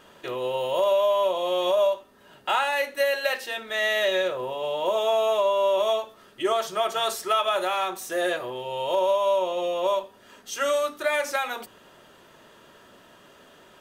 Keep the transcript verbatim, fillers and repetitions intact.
Ajde leće me, još noćo slava dam se, šutra sa nam